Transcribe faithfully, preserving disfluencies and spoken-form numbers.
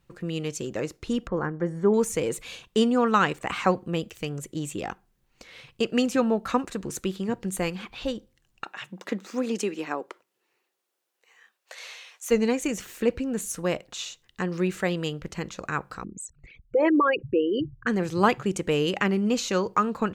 community, those people and resources in your life that help make things easier. It means you're more comfortable speaking up and saying, hey, I could really do with your help. So the next thing is flipping the switch and reframing potential outcomes. There might be, and there's likely to be, an initial unconscious